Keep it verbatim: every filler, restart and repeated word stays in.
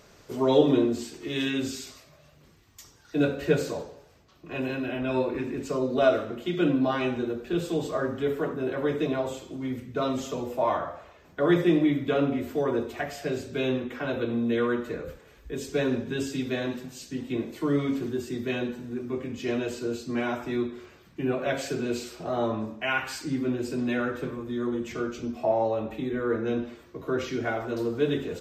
Romans is an epistle. And, and I know it, it's a letter, but keep in mind that epistles are different than everything else we've done so far. Everything we've done before, the text has been kind of a narrative. It's been this event, speaking it through to this event, the book of Genesis, Matthew, you know, Exodus, um, Acts even is a narrative of the early church and Paul and Peter. And then, of course, you have the Leviticus.